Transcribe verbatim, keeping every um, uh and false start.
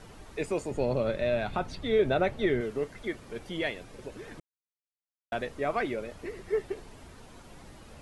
え、そうそうそう、えー、はちきゅう、ななきゅう、ろくきゅうって ティーアイ なんだよ。そう。あれ、やばいよね。